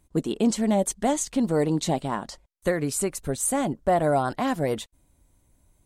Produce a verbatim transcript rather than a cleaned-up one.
with the Internet's best converting checkout. thirty-six percent better on average